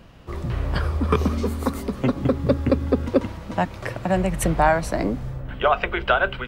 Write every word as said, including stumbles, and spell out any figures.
Like, I don't think it's embarrassing. Yeah, I think we've done it. We